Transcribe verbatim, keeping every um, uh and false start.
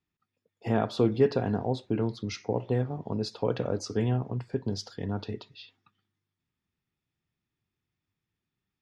Er absolvierte eine Ausbildung zum Sportlehrer und ist heute als Ringer und Fitnesstrainer tätig.